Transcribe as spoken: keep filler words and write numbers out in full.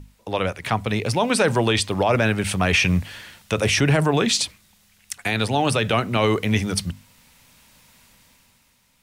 a lot about the company. As long as they've released the right amount of information that they should have released, and as long as they don't know anything that's